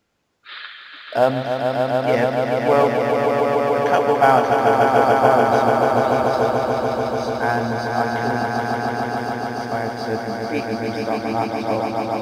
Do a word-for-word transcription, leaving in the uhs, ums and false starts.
Um, um, um, yeah, well, a couple of hours ago, and I couldn't, I had to